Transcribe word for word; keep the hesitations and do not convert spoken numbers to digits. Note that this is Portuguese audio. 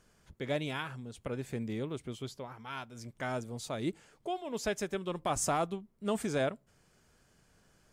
pegarem armas para defendê-lo, as pessoas estão armadas em casa e vão sair, como no sete de setembro do ano passado não fizeram.